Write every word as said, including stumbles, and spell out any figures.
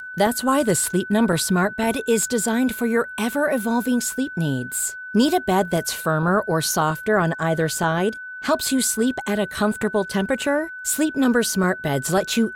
That's why the Sleep Number Smart Bed is designed for your ever-evolving sleep needs. Need a bed that's firmer or softer on either side? Helps you sleep at a comfortable temperature? Sleep Number Smart Beds let you